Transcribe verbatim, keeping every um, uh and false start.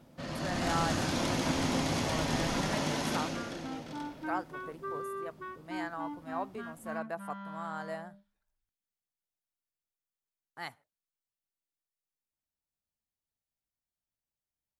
reali. Tra l'altro per i costi appunto meno, come hobby non sarebbe affatto male. Eh.